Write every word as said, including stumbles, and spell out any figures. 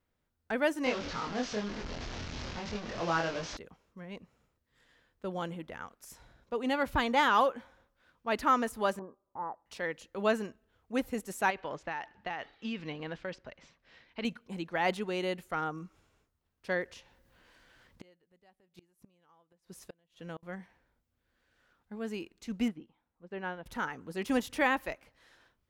I resonate with Thomas, and I think a lot of us do, right? The one who doubts. But we never find out why Thomas wasn't at church, or wasn't with his disciples that, that evening in the first place. Had he had he graduated from church? Did the death of Jesus mean all of this was finished and over? Or was he too busy? Was there not enough time? Was there too much traffic?